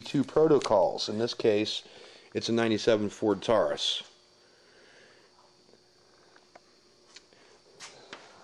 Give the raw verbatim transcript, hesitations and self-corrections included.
two protocols. In this case, it's a ninety-seven Ford Taurus.